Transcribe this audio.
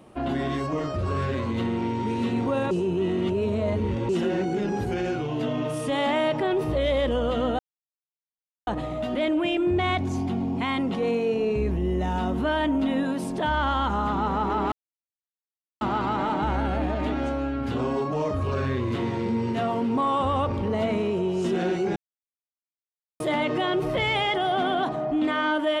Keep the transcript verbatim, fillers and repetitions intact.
We were playing, we were playing second fiddle, second fiddle. Then we met and gave love a new start. No more playing, no more playing second, second fiddle. Now that